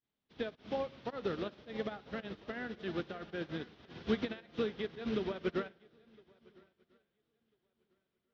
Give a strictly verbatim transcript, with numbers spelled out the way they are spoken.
Step further, let's think about transparency with our business. We can actually give them the web address